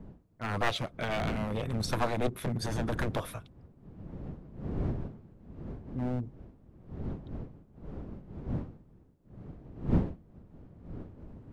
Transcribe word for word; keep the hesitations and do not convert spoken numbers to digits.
انا بعشق آه يعني مصطفى غريب في المسلسل ده كان تحفه. مم.